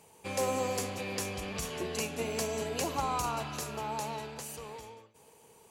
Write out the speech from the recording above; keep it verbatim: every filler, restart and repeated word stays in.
Deep in your heart.